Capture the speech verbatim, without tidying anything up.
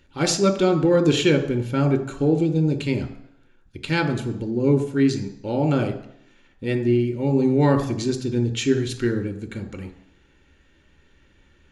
I slept on board the ship and found it colder than the camp. The cabins were below freezing all night, and the only warmth existed in the cheery spirit of the company.